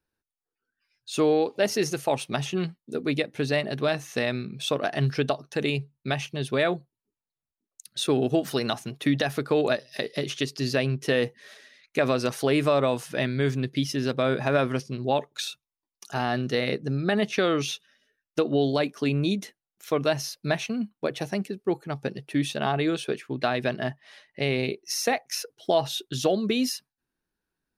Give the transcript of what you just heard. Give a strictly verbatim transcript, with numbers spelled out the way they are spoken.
So this is the first mission that we get presented with, um, sort of introductory mission as well. So hopefully nothing too difficult. It, it, it's just designed to give us a flavour of um, moving the pieces about, how everything works. And uh, the miniatures that we'll likely need for this mission, which I think is broken up into two scenarios, which we'll dive into. Uh, six plus zombies.